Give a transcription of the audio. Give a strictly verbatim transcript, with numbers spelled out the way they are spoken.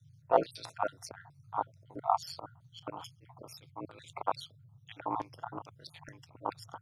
La resistenza al gas sono stimate secondo il caso e aumenteranno progressivamente in base